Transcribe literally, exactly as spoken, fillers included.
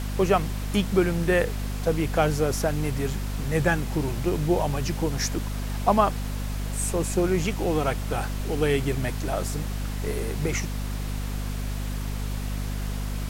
Hocam ilk bölümde tabii Karzasan nedir, neden kuruldu, bu amacı konuştuk. Ama sosyolojik olarak da olaya girmek lazım. beş yüz